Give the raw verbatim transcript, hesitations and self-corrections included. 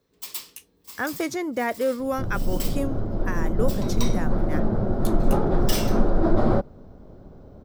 An fi jin daɗin ruwan Abokim a lokacin damuna.